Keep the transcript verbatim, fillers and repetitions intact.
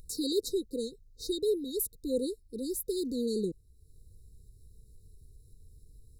ছেলে ছোকরা সবাই মাস্ক পরে রাস্তায় দাঁড়ালো।